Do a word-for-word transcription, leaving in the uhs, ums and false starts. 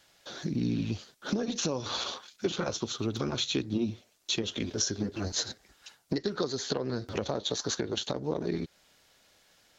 I, no i co? Pierwszy raz powtórzę, dwanaście dni ciężkiej, intensywnej pracy. Nie tylko ze strony Rafała Trzaskowskiego sztabu, ale i